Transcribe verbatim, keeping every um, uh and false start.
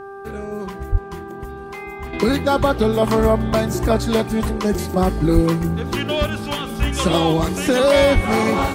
With a bottle of rum and scotch, let it mix my blood. If you know this one, sing along. Someone save me.